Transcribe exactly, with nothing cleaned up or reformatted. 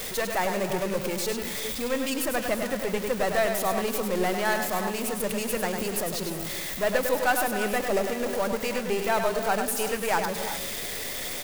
time in a given location. Human beings have attempted to predict the weather informally for millennia and formally since at least the nineteenth century. Weather forecasts are made by collecting the quantitative data about the current state of the atmosphere.